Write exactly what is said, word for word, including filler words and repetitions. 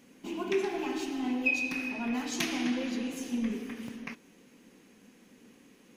What is our national language? Our national language is Hindi.